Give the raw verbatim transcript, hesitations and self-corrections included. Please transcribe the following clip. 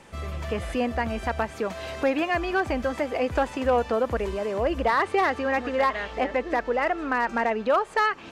que sientan esa pasión. Pues bien, amigos, entonces esto ha sido todo por el día de hoy. Gracias, ha sido una actividad espectacular, ma- maravillosa.